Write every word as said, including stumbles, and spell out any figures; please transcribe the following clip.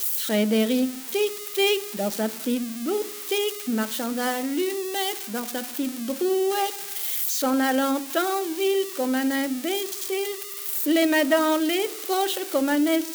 Frédéric tic-tic dans sa petite boutique, marchand d'allumettes dans sa petite brouette, s'en allant en ville comme un imbécile, les mains dans les poches comme un